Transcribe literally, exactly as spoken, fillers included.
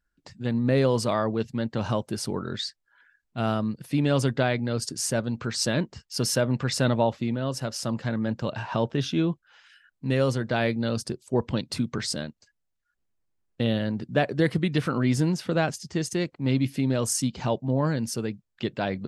than males are with mental health disorders. Um, females are diagnosed at seven percent. So seven percent of all females have some kind of mental health issue. Males are diagnosed at four point two percent. And that there could be different reasons for that statistic. Maybe females seek help more, and so they get di-